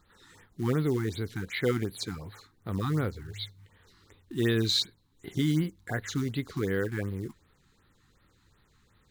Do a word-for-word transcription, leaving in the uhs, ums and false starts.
One of the ways that that showed itself, among others, is he actually declared, and he